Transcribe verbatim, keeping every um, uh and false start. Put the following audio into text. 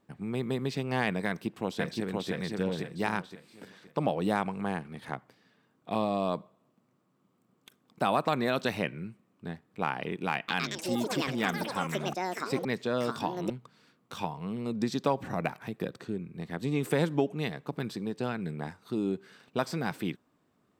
ไม่ไม่ไม่ใช่ง่ายนะการคิด process คิด process manager เนี่ยยากต้องบอกว่ายากมากๆนะครับเอ่อแต่ว่าตอนนี้เราจะเห็นนะหลายหลายอันที่ที่พยายามจะทำ signature ของของ digital product ให้เกิดขึ้นนะครับจริงๆ Facebook เนี่ยก็เป็น signature อันหนึ่งนะคือลักษณะฟีด